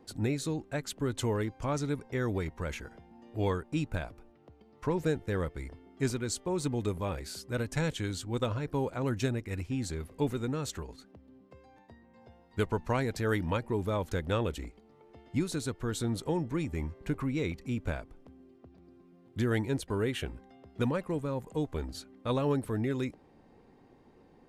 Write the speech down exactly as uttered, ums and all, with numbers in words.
nasal expiratory positive airway pressure, or E PAP. ProVent Therapy is a disposable device that attaches with a hypoallergenic adhesive over the nostrils. The proprietary microvalve technology uses a person's own breathing to create E PAP. During inspiration, the microvalve opens, allowing for nearly